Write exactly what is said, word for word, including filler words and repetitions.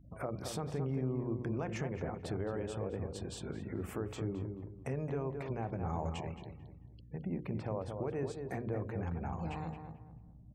uh, something you've been lecturing about to various audiences. Uh, you refer to endocannabinology. Maybe you can tell us, what is endocannabinology? Yeah.